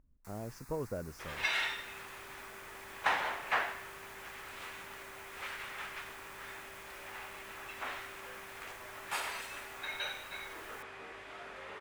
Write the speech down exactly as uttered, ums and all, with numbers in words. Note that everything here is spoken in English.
I suppose that is so.